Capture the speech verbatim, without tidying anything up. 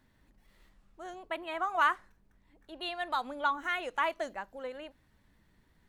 มึงเป็นไงบ้างวะอีบีมันบอกมึงร้องไห้อยู่ใต้ตึกอะกูเลยรีบ